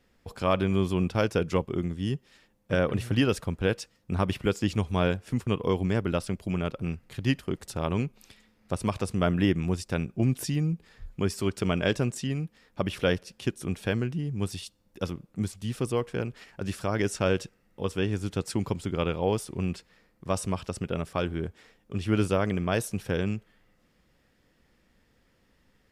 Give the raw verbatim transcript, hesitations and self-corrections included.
auch gerade nur so einen Teilzeitjob irgendwie äh, und ich verliere das komplett, dann habe ich plötzlich nochmal fünfhundert Euro mehr Belastung pro Monat an Kreditrückzahlung. Was macht das mit meinem Leben? Muss ich dann umziehen? Muss ich zurück zu meinen Eltern ziehen? Habe ich vielleicht Kids und Family? Muss ich, also müssen die versorgt werden? Also die Frage ist halt, aus welcher Situation kommst du gerade raus und was macht das mit deiner Fallhöhe? Und ich würde sagen, in den meisten Fällen